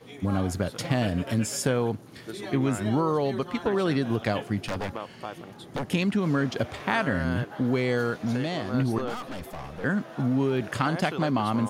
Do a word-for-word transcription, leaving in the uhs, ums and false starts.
when I was about ten. And so it was rural, but people really did look out for each other. There came to emerge a pattern where men who were not my father would contact my mom and